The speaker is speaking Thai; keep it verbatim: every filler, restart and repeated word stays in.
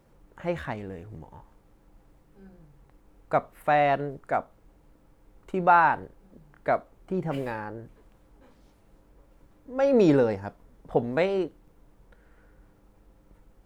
ให้ใครเลยคุณหมอกับแฟนกับที่บ้านกับที่ทำงานไม่มีเลยครับผมไม่